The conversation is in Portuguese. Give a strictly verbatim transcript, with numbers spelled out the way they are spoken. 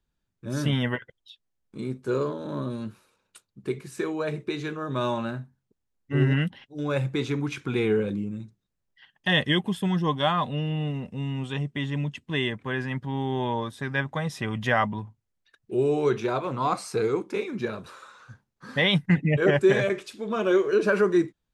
né? Sim, é verdade. Então, tem que ser o R P G normal, né? Ou Uhum. um R P G multiplayer ali, né? É, eu costumo jogar um- uns R P G multiplayer. Por exemplo, você deve conhecer o Diablo. O Diablo, nossa, eu tenho Diablo. Tem? Eu tenho, é que tipo, mano, eu, eu já joguei